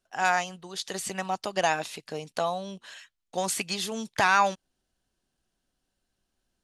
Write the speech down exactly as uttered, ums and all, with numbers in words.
a indústria cinematográfica. Então, consegui juntar